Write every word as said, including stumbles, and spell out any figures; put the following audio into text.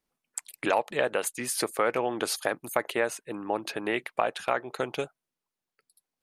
Glaubt er, dass dies zur Förderung des Fremdenverkehrs in Montenegbeitragen könnte?